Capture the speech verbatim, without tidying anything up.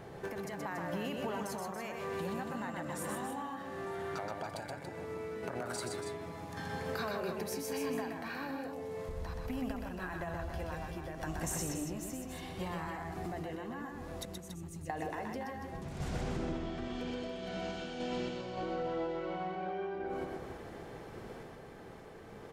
Kerja pagi, pulang sore, dia nggak pernah ada masalah. Kalau pacaran tuh pernah kesini? Kalau itu sih saya nggak tahu. Tapi nggak pernah ada laki-laki datang ke sini sih. Ya, Mbak Dela cuma si Gali aja.